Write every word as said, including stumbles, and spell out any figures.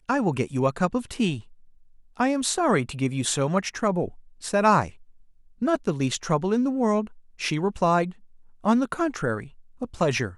I will get you a cup of tea." "I am sorry to give you so much trouble," said I. "Not the least trouble in the world," she replied. "On the contrary, a pleasure."